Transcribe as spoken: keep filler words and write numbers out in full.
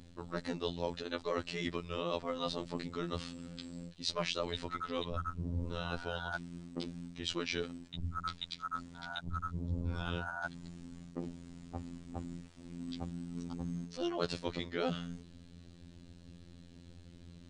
I reckon the login I've got a key, but no, apparently that's not fucking good enough. You smashed that with fucking crowbar. Nah, if only. Can you switch it? Nah. I don't know where to fucking go.